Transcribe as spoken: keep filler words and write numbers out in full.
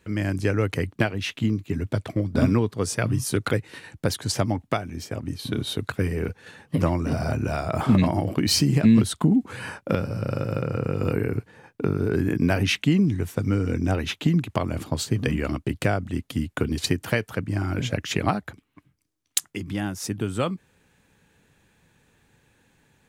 mais un dialogue avec Narychkine, qui est le patron d'un autre service secret, parce que ça manque pas les services secrets dans la, la, en Russie, à Moscou. Euh, euh, Narychkine, le fameux Narychkine, qui parle un français d'ailleurs impeccable et qui connaissait très très bien Jacques Chirac. Eh bien, ces deux hommes